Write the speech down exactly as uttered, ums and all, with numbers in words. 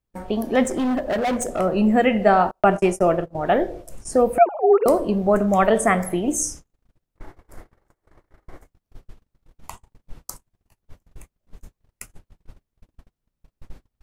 Let's in, uh, let's uh, inherit the purchase order model. So from import models and fields.